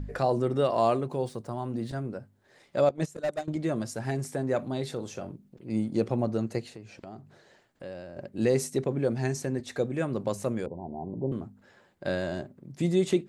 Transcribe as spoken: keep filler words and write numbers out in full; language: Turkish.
Kaldırdığı ağırlık olsa tamam diyeceğim de. Ya bak mesela ben gidiyorum mesela handstand yapmaya çalışıyorum. Yapamadığım tek şey şu an. Ee, L sit yapabiliyorum. Handstand'e çıkabiliyorum da basamıyorum ama anladın mı? Ee, videoyu çek